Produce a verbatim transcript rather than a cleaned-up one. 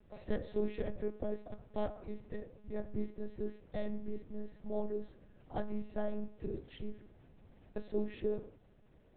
that social enterprise are part is that their businesses and business models are designed to achieve a social